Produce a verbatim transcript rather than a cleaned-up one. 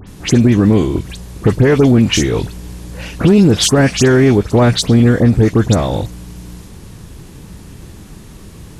can be removed. Prepare the windshield. Clean the scratched area with glass cleaner and paper towel.